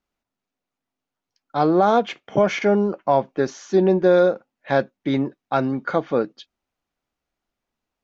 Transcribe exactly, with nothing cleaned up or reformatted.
A large portion of the cylinder had been uncovered.